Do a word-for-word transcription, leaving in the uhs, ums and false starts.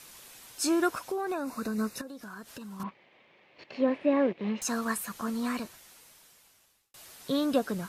じゅうろく光年ほどの距離があっても引き寄せ合う現象はそこにある。引力の